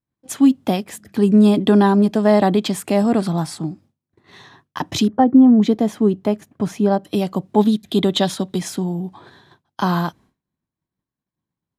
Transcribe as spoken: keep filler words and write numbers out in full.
svůj text klidně do námětové rady Českého rozhlasu. A případně můžete svůj text posílat i jako povídky do časopisů a